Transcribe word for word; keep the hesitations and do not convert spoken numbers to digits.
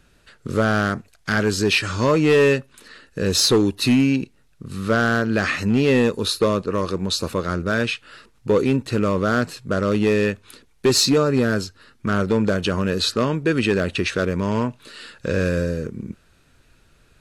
و ارزش‌های صوتی و لحنی استاد راغب مصطفی قلبش با این تلاوت برای بسیاری از مردم در جهان اسلام به ویژه در کشور ما